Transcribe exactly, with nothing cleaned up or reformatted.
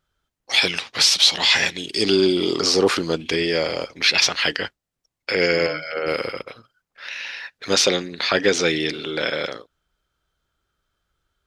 حلو، بس بصراحة يعني الظروف المادية مش أحسن حاجة. آه، مثلا حاجة زي ال-